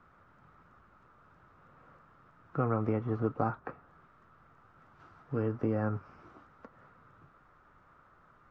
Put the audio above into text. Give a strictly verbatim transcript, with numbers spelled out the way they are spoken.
going around the edges of the black with the um,